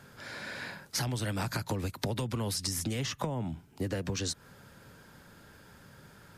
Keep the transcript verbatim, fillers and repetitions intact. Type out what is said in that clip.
Samozrejme, akákoľvek podobnosť s dneškom, nedaj Bože,